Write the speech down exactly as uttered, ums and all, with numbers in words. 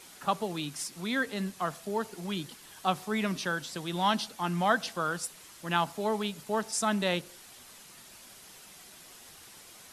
couple weeks. We're in our fourth week of Freedom Church. So we launched on March first. We're now four week, fourth Sunday